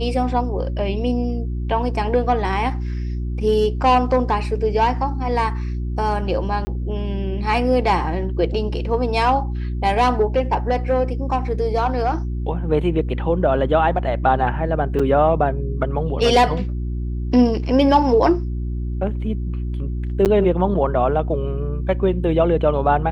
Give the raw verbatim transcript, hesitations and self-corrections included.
đi song song với ấy mình trong cái chặng đường còn lại á, thì còn tồn tại sự tự do hay không, hay là uh, nếu mà um, hai người đã quyết định kết hôn với nhau, đã ràng buộc trên pháp luật rồi thì không còn sự tự do nữa. Ủa, vậy thì việc kết hôn đó là do ai bắt ép bạn à, hay là bạn tự do, bạn bạn mong muốn thì là ừ, mình mong muốn. Ờ, thì từ cái việc mong muốn đó là cũng cái quyền tự do lựa chọn của bạn mà.